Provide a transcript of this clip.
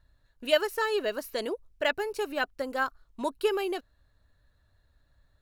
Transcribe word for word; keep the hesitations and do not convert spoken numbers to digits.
వ్యవసాయ వ్యవస్థను ప్రపంచవ్యాప్తంగా ముఖ్యమైన